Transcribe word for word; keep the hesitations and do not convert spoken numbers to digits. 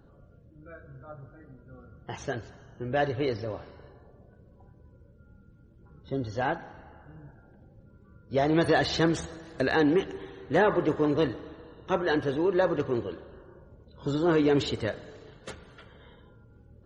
أحسنت، من بعد فيء الزوال. فهمت سعد؟ يعني مثل الشمس الآن لا بد يكون ظل قبل أن تزول، لا بد يكون ظل، خصوصا في أيام الشتاء.